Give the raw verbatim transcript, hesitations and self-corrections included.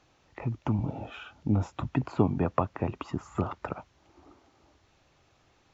Как думаешь, наступит зомби-апокалипсис завтра?